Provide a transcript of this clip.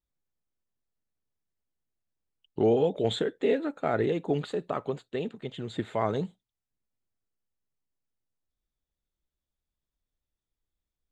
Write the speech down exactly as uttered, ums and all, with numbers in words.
Ô, com certeza, cara. E aí, como que você tá? Quanto tempo que a gente não se fala, hein?